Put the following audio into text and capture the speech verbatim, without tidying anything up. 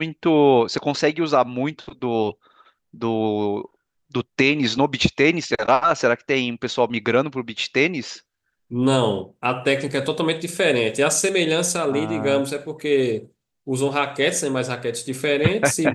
muito. Você consegue usar muito do, do, do tênis no beach tênis? Será? Será que tem um pessoal migrando para o beach tênis? Não, a técnica é totalmente diferente. A semelhança ali, Ah, digamos, é porque usam raquetes, né, mas raquetes diferentes e